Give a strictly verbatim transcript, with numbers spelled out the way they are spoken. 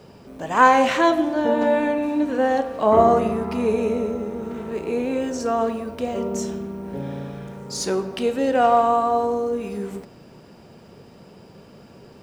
But I have learned that all you give is all you get. So give it all you've got.